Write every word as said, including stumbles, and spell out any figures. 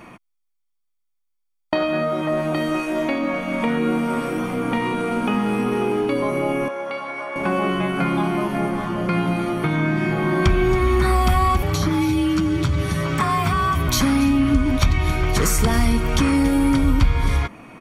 Just like you